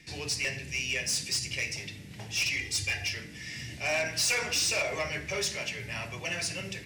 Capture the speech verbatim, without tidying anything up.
towards the end of the uh, sophisticated student spectrum. Um, so much so, I'm a postgraduate now, but when I was an undergraduate,